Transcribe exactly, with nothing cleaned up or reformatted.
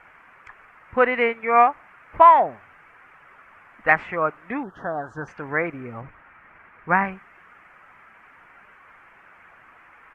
Put it in your phone. That's your new transistor radio, right?